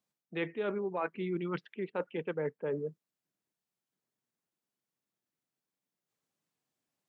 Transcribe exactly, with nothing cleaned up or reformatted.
देखते हैं अभी वो बाकी यूनिवर्स के साथ कैसे बैठता है ये।